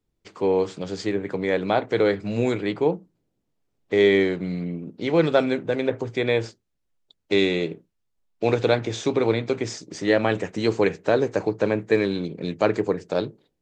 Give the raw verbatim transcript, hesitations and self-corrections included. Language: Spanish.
mariscos, no sé si eres de comida del mar, pero es muy rico. Eh, y bueno, también, también después tienes eh, un restaurante que es súper bonito que se se llama El Castillo Forestal, está justamente en el, en el Parque Forestal.